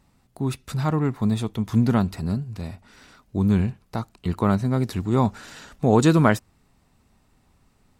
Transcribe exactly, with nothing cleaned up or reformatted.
읽고 싶은 하루를 보내셨던 분들한테는 네, 오늘 딱 읽거라는 생각이 들고요. 뭐 어제도 말씀